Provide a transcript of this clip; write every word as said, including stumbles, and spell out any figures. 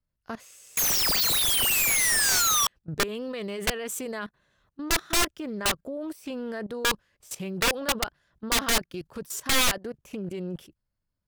ꯑꯁ! Bank manager ꯑꯁꯤꯅ ꯃꯍꯥꯛꯀꯤ ꯅꯥꯀꯣꯡꯁꯤꯡ ꯑꯗꯨ ꯁꯦꯡꯗꯣꯛꯅꯕ ꯃꯍꯥꯛꯀꯤ ꯈꯨꯠꯁꯥ ꯑꯗꯨ ꯊꯤꯡꯖꯤꯟꯈꯤ꯫